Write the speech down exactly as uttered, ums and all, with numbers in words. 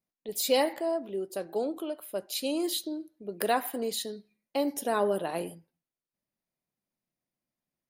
De tsjerke bliuwt tagonklik foar tsjinsten, begraffenissen en trouwerijen.